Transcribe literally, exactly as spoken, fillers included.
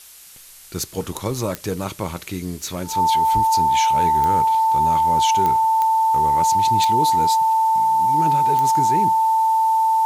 Das Protokoll sagt, der Nachbar hat gegen zweiundzwanzig Uhr fünfzehn die Schreie gehört. Danach war es still. Aber was mich nicht loslässt, niemand hat etwas gesehen.